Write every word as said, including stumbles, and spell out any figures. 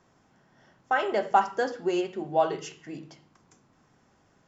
find the fastest way to Wallich Street